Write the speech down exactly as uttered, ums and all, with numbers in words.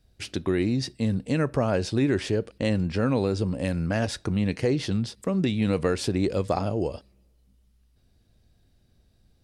degrees in enterprise leadership and journalism and mass communications from the University of Iowa.